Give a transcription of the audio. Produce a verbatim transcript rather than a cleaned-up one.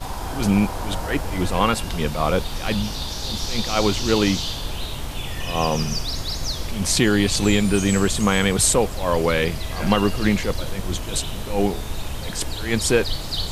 it was it was great that he was honest with me about it. I don't think I was really um, looking seriously into the University of Miami. It was so far away. Uh, my recruiting trip, I think, was just to go experience it.